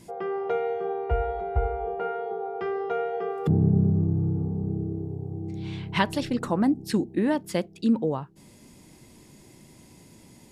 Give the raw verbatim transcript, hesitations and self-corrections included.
Herzlich willkommen zu ÖAZ im Ohr.